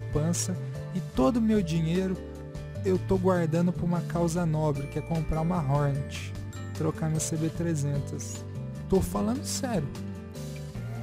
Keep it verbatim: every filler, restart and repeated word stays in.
poupança e todo o meu dinheiro eu tô guardando para uma causa nobre, que é comprar uma Hornet, trocar minha C B trezentos. Tô falando sério.